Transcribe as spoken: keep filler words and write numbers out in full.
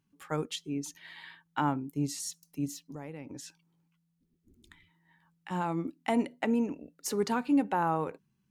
approach these um, these these writings. Um, and I mean, so we're talking about